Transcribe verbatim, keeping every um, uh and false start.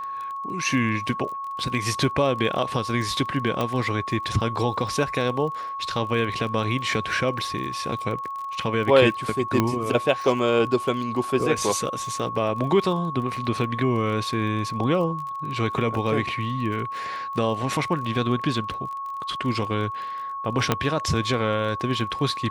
Je suis, bon, ça n'existe pas, mais ah, enfin ça n'existe plus, mais avant j'aurais été peut-être un grand corsaire carrément. Je travaille avec la marine, je suis intouchable, c'est c'est incroyable. Je travaille avec Ouais, les tu fais tes Flamingo. petites euh, affaires comme euh, Doflamingo Ouais, faisait, c'est quoi. ça, c'est ça. Bah mon goth, hein, de, de Flamingo, euh, c'est c'est mon gars. Hein. J'aurais collaboré avec lui. euh. Non, fran- franchement, l'univers de One Piece, j'aime trop. Surtout, genre, euh, bah, moi je suis un pirate, ça veut dire, euh, t'as vu, j'aime trop ce qui est